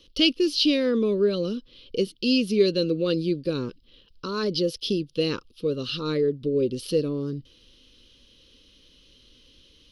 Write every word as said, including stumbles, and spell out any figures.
Take this chair, Marilla. It's easier than the one you've got. I just keep that for the hired boy to sit on.